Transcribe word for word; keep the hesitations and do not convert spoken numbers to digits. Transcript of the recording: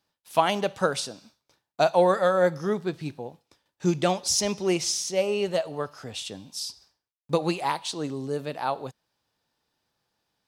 Find a person uh, or, or a group of people who don't simply say that we're Christians, but we actually live it out with